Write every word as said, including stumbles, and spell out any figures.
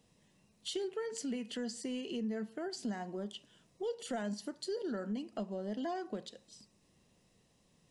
Children's literacy in their first language will transfer to the learning of other languages.